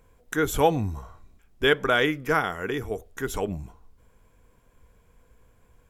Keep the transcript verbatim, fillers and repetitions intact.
Hokke som. Det blei gæli hokke som.